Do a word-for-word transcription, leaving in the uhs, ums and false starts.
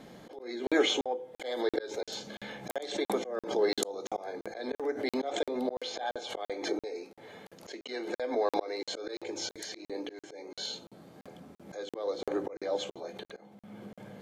employees, we're a small family business, and I speak with our employees all the time, and there would be nothing more satisfying to me to give them more money so they can succeed and do things as well as everybody else would like to do.